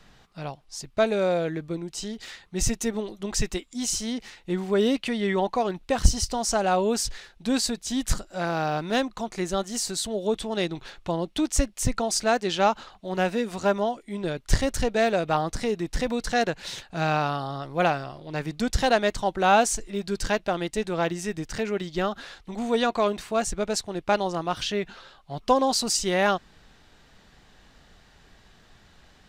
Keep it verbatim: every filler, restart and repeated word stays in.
Alors, c'est pas le, le bon outil, mais c'était bon. Donc c'était ici, et vous voyez qu'il y a eu encore une persistance à la hausse de ce titre, euh, même quand les indices se sont retournés. Donc pendant toute cette séquence-là, déjà, on avait vraiment une très très belle, bah, un très, des très beaux trades. Euh, voilà, on avait deux trades à mettre en place, et les deux trades permettaient de réaliser des très jolis gains. Donc vous voyez encore une fois, c'est pas parce qu'on n'est pas dans un marché en tendance haussière